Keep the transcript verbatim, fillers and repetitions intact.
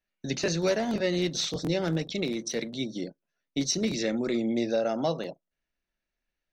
Deg tazwara, iban-iyi-d ṣṣut-nni am wakken yettergigi, yettenegzam ur yemmid ara maḍi.